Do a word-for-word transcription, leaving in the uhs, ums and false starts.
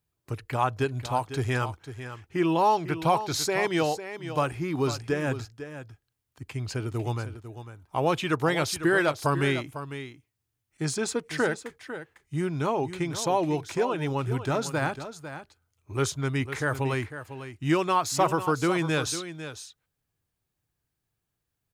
But God didn't, God talk, didn't to him. talk to him. He longed he to, talk, to, to Samuel, talk to Samuel, but he was, but dead. He was dead. The king said to the, woman, to the woman, I want you to bring, a spirit, bring up, for a spirit up for me. Is this a trick? This a trick? You know you King know Saul King will Saul kill anyone, will who, kill does anyone who does that. Listen to me, Listen carefully. To me carefully. You'll not suffer, You'll not for, doing, suffer this. for doing this.